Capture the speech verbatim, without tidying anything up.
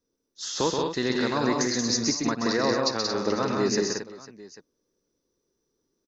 Сот телеканал экстремисттик материал чагылдырган деп эсептейт.